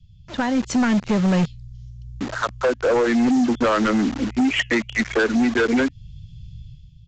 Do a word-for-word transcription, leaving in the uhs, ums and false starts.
توانێت چمان پێ بڵێ؟ حقیقت ئەوەی من بزانم هیچ شتێکی فەرمی دەرنێت